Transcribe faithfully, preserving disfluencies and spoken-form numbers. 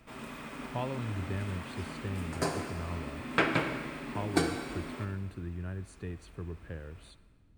Following the damage sustained at Okinawa, "Hawu" returned to the United States for repairs.